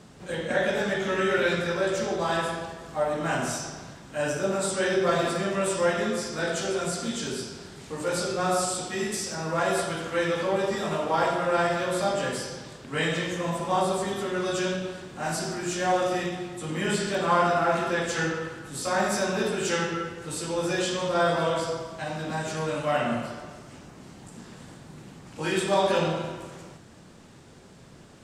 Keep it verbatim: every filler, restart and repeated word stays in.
Academic career and intellectual life are immense. As demonstrated by his numerous writings, lectures, and speeches, Professor Naz speaks and writes with great authority on a wide variety of subjects, ranging from philosophy to religion and spirituality, to music and art and architecture, to science and literature, to civilizational dialogues and the natural environment. Please welcome